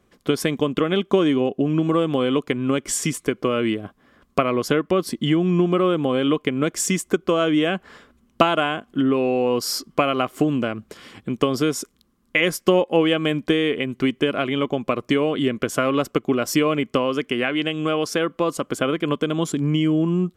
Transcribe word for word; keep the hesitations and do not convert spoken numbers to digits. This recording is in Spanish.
Entonces se encontró en el código un número de modelo que no existe todavía para los AirPods y un número de modelo que no existe todavía para, los, para la funda. Entonces esto obviamente en Twitter alguien lo compartió y empezaron la especulación y todos de que ya vienen nuevos AirPods a pesar de que no tenemos ni un